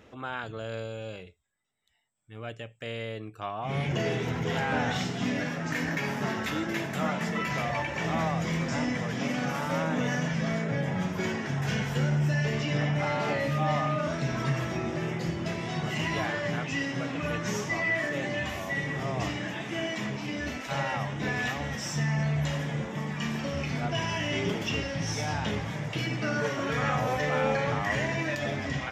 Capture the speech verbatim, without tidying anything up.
มากเลยไม่ว่าจะเป็นของย่างชิ้นทอดไส้กรอกทอดน้ำผลไม้ปลาทอดทุกอย่างครับว่าจะเป็นของเส้นของทอดข้าวเหนียวกับปิ้งย่างกุ้งเผาปลาเผา